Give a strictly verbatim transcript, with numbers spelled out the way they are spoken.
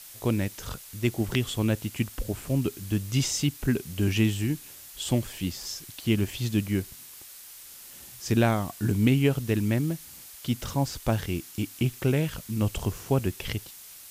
connaître, découvrir son attitude profonde de disciple de Jésus, son Fils, qui est le Fils de Dieu. C'est là le meilleur d'elle-même qui transparaît et éclaire notre foi de chrétien.